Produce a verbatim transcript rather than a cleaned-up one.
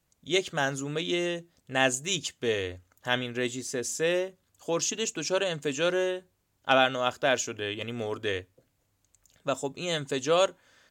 یک منظومه نزدیک به همین رژیس سه خورشیدش دچار انفجار ابرنواختر شده، یعنی مرده، و خب این انفجار